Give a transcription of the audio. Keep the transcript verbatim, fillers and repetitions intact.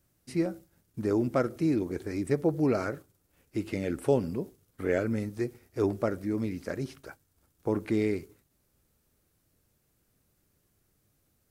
de un partido que se dice popular y que en el fondo realmente es un partido militarista, porque